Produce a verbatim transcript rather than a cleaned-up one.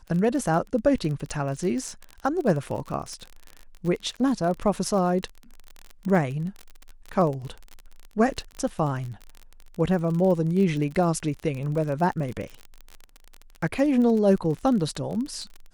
and read us out the boating fatalities and the weather forecast, which latter prophesied rain, cold, wet to fine, whatever more than usually ghastly thing in weather that may be. Occasional local thunderstorms,